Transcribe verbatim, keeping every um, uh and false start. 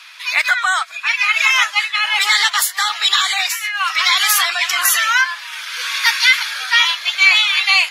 Ito po. Pinalabas daw, pinalis. Pinalis sa emergency.